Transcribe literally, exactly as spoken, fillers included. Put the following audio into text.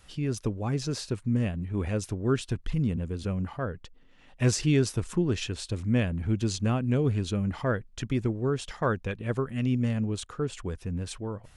He is the wisest of men who has the worst opinion of his own heart, as he is the foolishest of men who does not know his own heart to be the worst heart that ever any man was cursed with in this world.